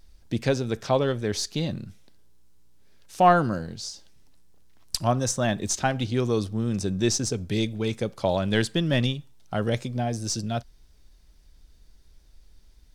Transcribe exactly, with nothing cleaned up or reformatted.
because of the color of their skin. Farmers on this land, it's time to heal those wounds, and this is a big wake-up call. And there's been many. I recognize this is not